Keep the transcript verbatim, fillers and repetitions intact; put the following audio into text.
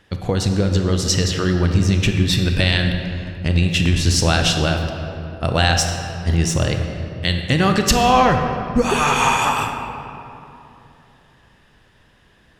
Of course, in Guns N' Roses history, when he's introducing the band and he introduces Slash left uh, last, and he's like, and and on guitar, rah!